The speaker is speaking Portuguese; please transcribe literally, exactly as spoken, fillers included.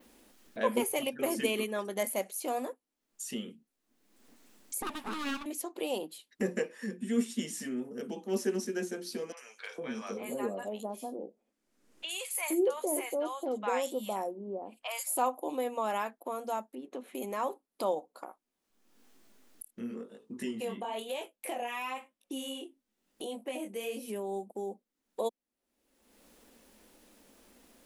É, porque se ele perder, ele não me decepciona? Sim. Se ele ganhar, me surpreende. Justíssimo. É bom que você não se decepciona nunca. Vai lá. Exatamente. Exatamente. E ser e torcedor do, do Bahia, do Bahia é só comemorar quando o apito final toca. Hum, entendi. Porque o Bahia é craque em perder jogo.